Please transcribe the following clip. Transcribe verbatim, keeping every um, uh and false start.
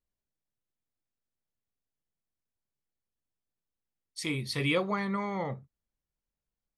Sí, sería bueno